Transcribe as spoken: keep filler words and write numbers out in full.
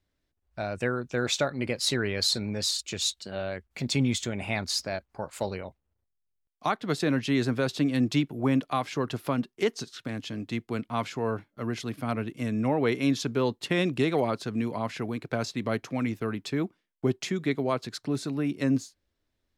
Uh, they're they're starting to get serious, and this just uh, continues to enhance that portfolio. Octopus Energy is investing in Deep Wind Offshore to fund its expansion. Deep Wind Offshore, originally founded in Norway, aims to build ten gigawatts of new offshore wind capacity by twenty thirty-two, with two gigawatts exclusively in